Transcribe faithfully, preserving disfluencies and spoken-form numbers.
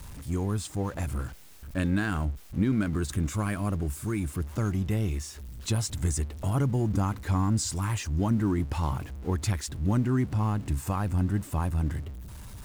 yours forever. And now, new members can try Audible free for thirty days. Just visit audible.com slash WonderyPod or text WonderyPod to five hundred five hundred.